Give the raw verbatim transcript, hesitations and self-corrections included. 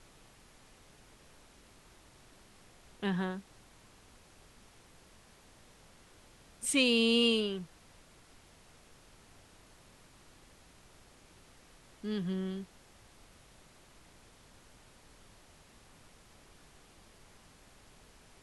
Aham. Sim. Uhum.